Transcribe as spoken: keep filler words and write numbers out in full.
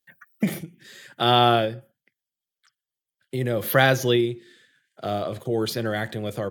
uh, you know, Frazzly, uh, of course, interacting with our